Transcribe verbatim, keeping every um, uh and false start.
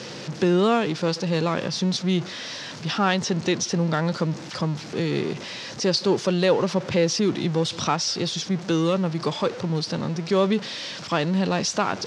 bedre i første halvleg. Jeg synes, vi, vi har en tendens til nogle gange at komme, komme øh, til at stå for lavt og for passivt i vores pres. Jeg synes, vi er bedre, når vi går højt på modstanderen. Det gjorde vi fra anden halvleg start.